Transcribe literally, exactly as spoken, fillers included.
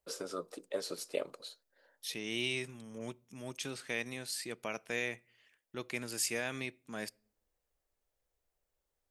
en, su ti- en sus tiempos. Sí, mu- muchos genios y aparte lo que nos decía mi maestro